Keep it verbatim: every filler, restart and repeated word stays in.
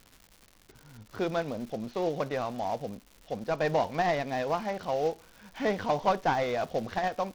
คือมันเหมือนผมสู้คนเดียวหมอผมผมจะไปบอกแม่ยังไงว่าให้เขาให้เขาเข้าใจอ่ะผมแค่ต้อง